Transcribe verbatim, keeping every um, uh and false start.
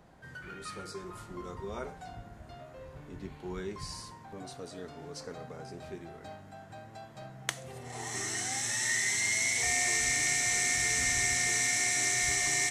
Vamos fazer o furo agora e depois vamos fazer rosca na base inferior.